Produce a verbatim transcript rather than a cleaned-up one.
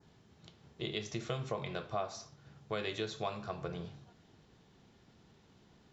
it is different from in the past where they just one company